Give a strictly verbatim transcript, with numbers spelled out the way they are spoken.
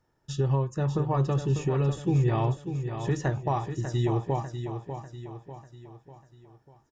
时候在绘画教室学了素描、水彩画以及油画。